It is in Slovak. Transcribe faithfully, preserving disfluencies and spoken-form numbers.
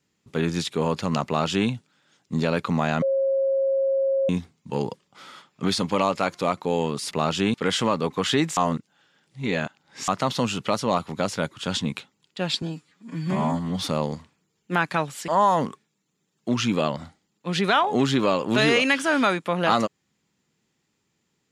päťhviezdičkový hotel na pláži, nedaleko Miami. Bol, aby som povedal takto, ako z pláži, Prešova do Košic. A, on, yeah. a tam som už pracoval ako v gastre, ako čašník. Čašník. Mhm. No, musel. Mákal si. No, užíval. Užíval? Užíval. To užíval. je inak zaujímavý pohľad. Áno.